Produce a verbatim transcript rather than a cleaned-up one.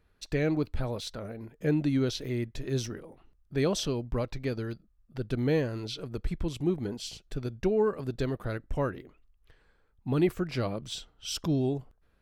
Stand with Palestine, end the U S aid to Israel. They also brought together the demands of the people's movements to the door of the Democratic Party. Money for jobs, school,